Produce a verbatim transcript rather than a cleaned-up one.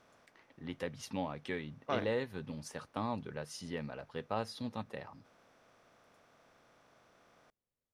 L'établissement accueille ouais. élèves dont certains, de la sixième à la prépa, sont internes.